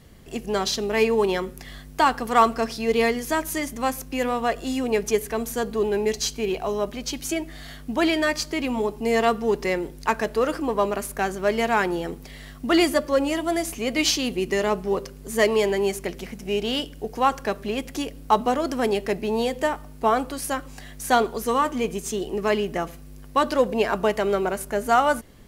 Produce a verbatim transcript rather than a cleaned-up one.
и в нашем районе. Так, в рамках ее реализации с двадцать первого июня в детском саду номер четыре Алла-Плечипсин были начаты ремонтные работы, о которых мы вам рассказывали ранее. Были запланированы следующие виды работ: замена нескольких дверей, укладка плитки, оборудование кабинета, пантуса, санузла для детей-инвалидов. Подробнее об этом нам рассказала